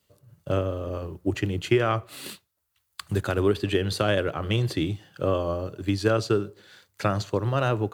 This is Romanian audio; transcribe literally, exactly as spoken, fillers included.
uh, ucenicia de care vorbește James Eyre, a minții, uh, vizează transformarea